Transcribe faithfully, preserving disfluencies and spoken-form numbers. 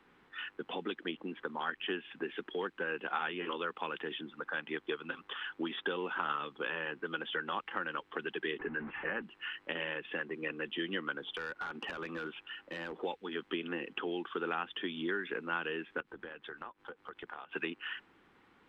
the public meetings, the marches, the support that I and other politicians in the county have given them. We still have uh, the minister not turning up for the debate and instead uh, sending in a junior minister and telling us uh, what we have been told for the last two years, and that is that the beds are not fit for capacity.